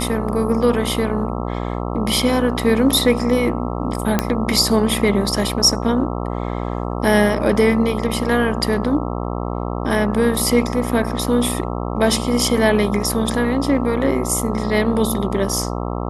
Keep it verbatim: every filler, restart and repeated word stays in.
uğraşıyorum, Google'da uğraşıyorum. Bir şey aratıyorum, sürekli farklı bir sonuç veriyor, saçma sapan. Ee, ödevimle ilgili bir şeyler aratıyordum. Ee, böyle sürekli farklı bir sonuç, başka şeylerle ilgili sonuçlar verince böyle sinirlerim bozuldu biraz.